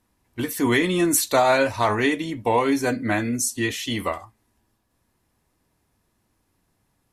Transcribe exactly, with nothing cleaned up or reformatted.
Lithuanian-style Haredi boys' and men's yeshiva.